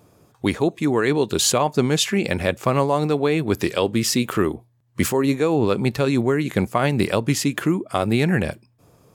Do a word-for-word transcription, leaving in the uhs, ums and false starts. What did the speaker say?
We hope you were able to solve the mystery and had fun along the way with the L B C crew. Before you go, let me tell you where you can find the L B C crew on the internet.